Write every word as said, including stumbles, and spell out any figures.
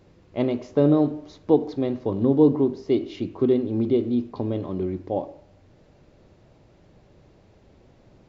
an external spokesman for Noble Group said she couldn't immediately comment on the report